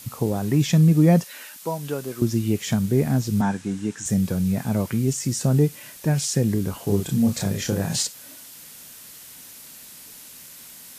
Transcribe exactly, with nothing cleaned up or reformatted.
کوالیشن میگوید بامداد روز یکشنبه از مرگ یک زندانی عراقی سی ساله در سلول خود مطلع شده است.